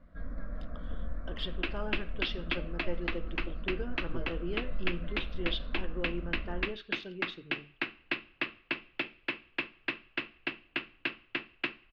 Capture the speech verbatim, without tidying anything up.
Executar les actuacions en matèria d'agricultura, ramaderia i indústries agroalimentàries que se li assignin.